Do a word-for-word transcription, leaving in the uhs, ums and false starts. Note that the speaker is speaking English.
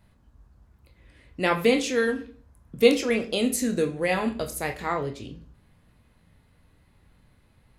Now, venture, venturing into the realm of psychology,